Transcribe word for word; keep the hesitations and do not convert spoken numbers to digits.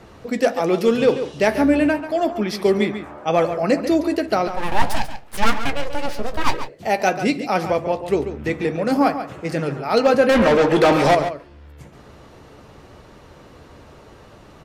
চৌকিতে আলো জ্বললেও দেখা মেলে না কোনো পুলিশ কর্মীর। আবার অনেক চৌকিতে টাল একাধিক আসবাবপত্র দেখলে মনে হয় এ যেন লালবাজারের নবগুদাম ঘর।